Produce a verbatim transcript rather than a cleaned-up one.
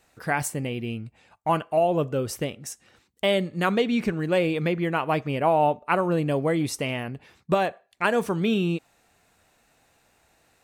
procrastinating on all of those things. And now maybe you can relate, and maybe you're not like me at all. I don't really know where you stand, but I know for me,